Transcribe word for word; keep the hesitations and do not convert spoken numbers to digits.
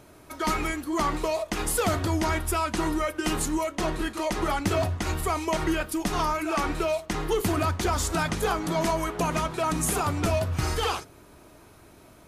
Link Rambo, circle white talk to Red Hills Road, go pick up Brando. From Mobile to Orlando, we full of cash like Tango, and we better than Sando. God.